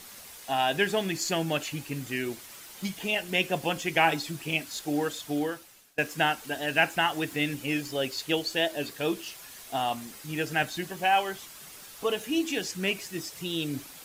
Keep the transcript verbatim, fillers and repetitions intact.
Uh, there's only so much he can do. He can't make a bunch of guys who can't score score. That's not that's not within his like skill set as a coach. Um, he doesn't have superpowers. But if he just makes this team